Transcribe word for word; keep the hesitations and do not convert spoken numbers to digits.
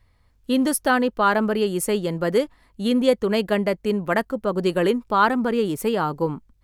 இந்துஸ்தானி பாரம்பரிய இசை என்பது இந்திய துணைக் கண்டத்தின் வடக்குப் பகுதிகளின் பாரம்பரிய இசை ஆகும்.